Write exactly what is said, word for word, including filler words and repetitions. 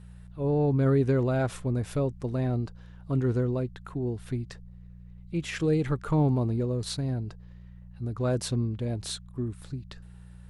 Oh, merry their laugh when they felt the land under their light, cool feet. Each laid her comb on the yellow sand, and the gladsome dance grew fleet.